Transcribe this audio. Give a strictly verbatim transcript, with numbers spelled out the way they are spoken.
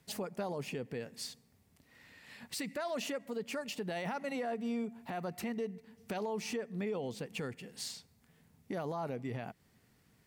That's what fellowship is. See, fellowship for the church today, how many of you have attended fellowship meals at churches? Yeah, a lot of you have.